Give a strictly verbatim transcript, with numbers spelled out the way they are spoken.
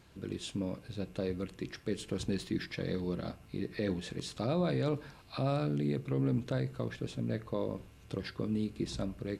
Bili smo za taj vrtić petsto osamdeset tisuća eura E U sredstava, jel? Ali je problem taj, kao što sam rekao, troškovnik i sam projekt